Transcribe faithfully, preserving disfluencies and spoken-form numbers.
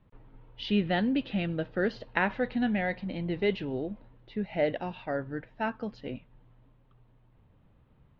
She then became the first African-American individual to head a Harvard faculty.